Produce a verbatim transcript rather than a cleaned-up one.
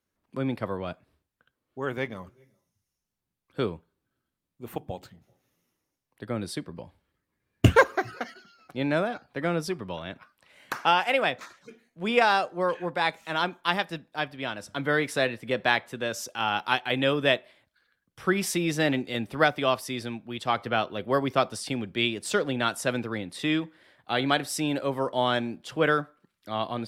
What do you mean cover what? Where are they going? Who? The football team. They're going to the Super Bowl. You didn't know that? They're going to the Super Bowl, Ant. Uh, anyway, we uh, we're we're back, and I'm I have to I have to be honest. I'm very excited to get back to this. Uh, I I know that preseason and, and throughout the offseason, we talked about like where we thought this team would be. It's certainly not seven three and two. Uh, you might have seen over on Twitter, uh, on